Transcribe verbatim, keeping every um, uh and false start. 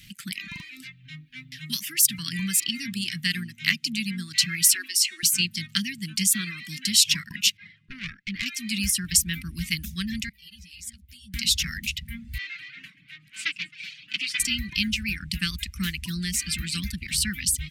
Claim. Well, first of all, you must either be a veteran of active duty military service who received an other than dishonorable discharge, or an active duty service member within one hundred eighty days of being discharged. Second, if you sustained an injury or developed a chronic illness as a result of your service,